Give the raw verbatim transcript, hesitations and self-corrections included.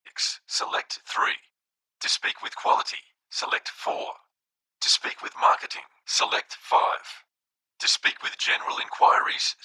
select three. To speak with quality, select four. To speak with marketing, select five. To speak with general inquiries,